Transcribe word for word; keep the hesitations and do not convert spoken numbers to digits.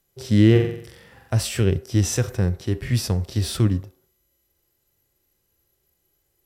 qui est assuré, qui est certain, qui est puissant, qui est solide.